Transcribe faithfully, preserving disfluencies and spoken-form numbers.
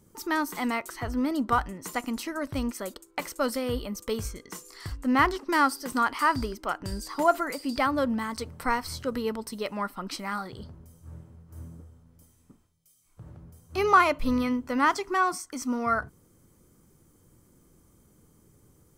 Mouse M X has many buttons that can trigger things like expose and spaces. The Magic Mouse does not have these buttons, however if you download Magic Prefs you'll be able to get more functionality. In my opinion, the Magic Mouse is more